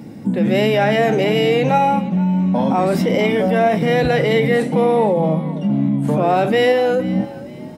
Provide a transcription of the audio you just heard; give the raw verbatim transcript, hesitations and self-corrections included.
Det ved jeg, jeg mener, og hvis jeg ikke gør, heller ikke gå, for at ved